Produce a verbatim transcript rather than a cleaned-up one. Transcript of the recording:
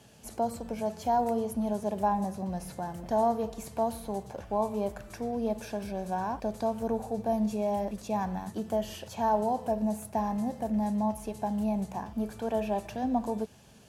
Sposób, że ciało jest nierozerwalne z umysłem. To, w jaki sposób człowiek czuje, przeżywa, to to w ruchu będzie widziane. I też ciało pewne stany, pewne emocje pamięta. Niektóre rzeczy mogą być